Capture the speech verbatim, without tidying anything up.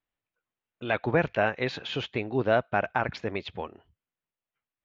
La coberta és sostinguda per arcs de mig punt.